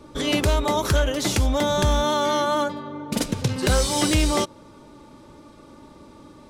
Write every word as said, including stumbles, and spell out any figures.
غیبم آخرش اومد جوونی ما